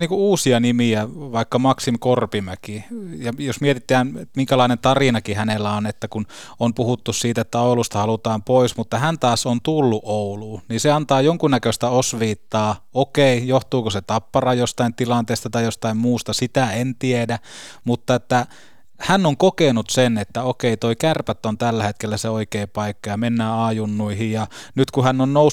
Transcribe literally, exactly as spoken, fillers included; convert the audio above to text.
niin kuin uusia nimiä, vaikka Maksim Korpimäki. Ja jos mietitään, että minkälainen tarinakin hänellä on, että kun on puhuttu siitä, että Oulusta halutaan pois, mutta hän taas on tullut Ouluun, niin se antaa jonkunnäköistä osviittaa. Okei, johtuuko se Tappara jostain tilanteesta tai jostain muusta, sitä en tiedä, mutta että hän on kokenut sen, että okei, toi Kärpät on tällä hetkellä se oikea paikka ja mennään A-junnuihin ja nyt kun hän on noussut